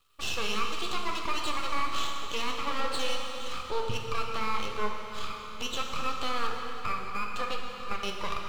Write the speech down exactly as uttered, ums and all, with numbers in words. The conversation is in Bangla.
শরণার্থী পরীক্ষা মানে জ্ঞান হলো যে অভিজ্ঞতা এবং বিচক্ষণতার মাধ্যমে মানে